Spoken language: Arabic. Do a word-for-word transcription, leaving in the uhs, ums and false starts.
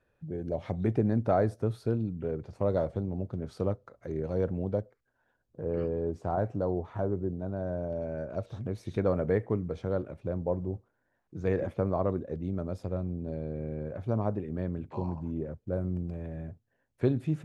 ب- لو حبيت ان انت عايز تفصل، ب- بتتفرج على فيلم ممكن يفصلك يغير مودك. مم. آه، ساعات لو حابب ان انا افتح نفسي كده وانا باكل، بشغل افلام برضو زي مم. الافلام العربي القديمه مثلا، آه، افلام عادل امام اه. الكوميدي، افلام آه، فيلم في